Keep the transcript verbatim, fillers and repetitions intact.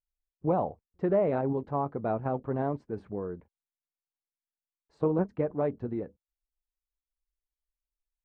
Well, today I will talk about how to pronounce this word. So let's get right to the it.